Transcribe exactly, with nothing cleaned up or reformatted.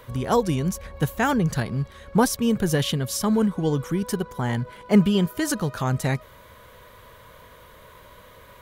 The Eldians, the founding Titan, must be in possession of someone who will agree to the plan and be in physical contact